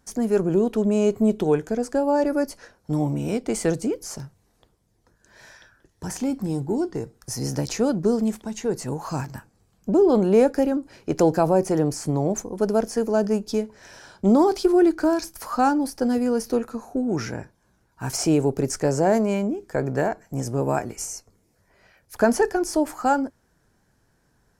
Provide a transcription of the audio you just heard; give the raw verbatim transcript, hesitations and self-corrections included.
Верблюд умеет не только разговаривать, но умеет и сердиться. Последние годы звездочет был не в почете у хана. Был он лекарем и толкователем снов во дворце владыки, но от его лекарств хану становилось только хуже, а все его предсказания никогда не сбывались. В конце концов хан